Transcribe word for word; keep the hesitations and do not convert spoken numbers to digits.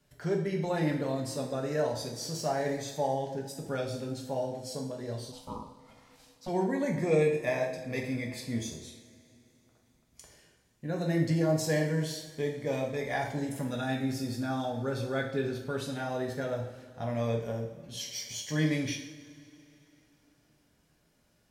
could be blamed on somebody else. It's society's fault, it's the president's fault, it's somebody else's fault. So we're really good at making excuses. You know the name Deion Sanders, big uh, big athlete from the nineties. He's now resurrected his personality. He's got a, I don't know, a, a streaming. Sh-